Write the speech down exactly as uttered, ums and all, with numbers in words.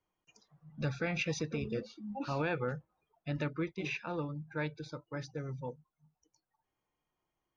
The French hesitated, however, and the British alone tried to suppress the revolt.